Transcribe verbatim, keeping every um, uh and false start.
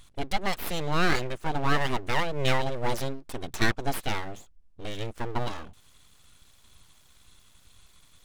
It did not seem long before the water had very nearly risen to the top of the stairs, leading from below.